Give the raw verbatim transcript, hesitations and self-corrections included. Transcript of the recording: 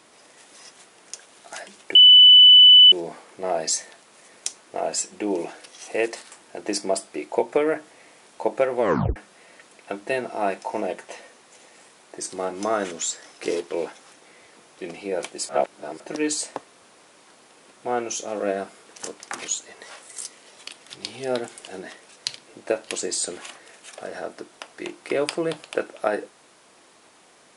Do nice, nice dual head, and this must be copper, copper wire. And then I connect this my minus cable in here, this batteries minus area, what was in, in here, and in that position I have to be carefully that I